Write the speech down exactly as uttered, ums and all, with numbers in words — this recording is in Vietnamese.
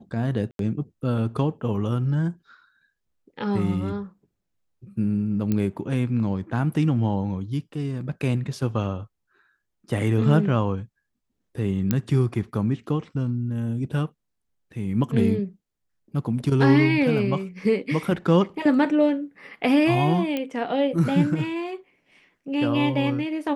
một cái để tụi em up uh, code đồ lên á. Ờ. Thì đồng nghiệp của em ngồi tám tiếng đồng hồ ngồi viết cái backend, cái server chạy được ừ. hết rồi thì nó chưa kịp commit code lên uh, GitHub thì mất điện. Ừ. Nó cũng chưa lưu luôn, thế là mất mất hết code. Thế là mất luôn. Ê, Ồ. Trời ơi, đen thế. Nghe Trời nghe đen thế. Thế xong